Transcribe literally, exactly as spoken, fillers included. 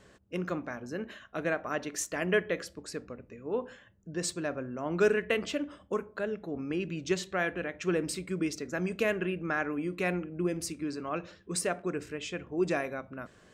in comparison अगर आप आज एक स्टैंडर्ड टेक्स्ट बुक से पढ़ते हो, this will have a longer retention, और कल को maybe just prior to actual M C Q based exam you can read Marrow, you can do M C Qs and all, उससे आपको refresher हो जाएगा अपना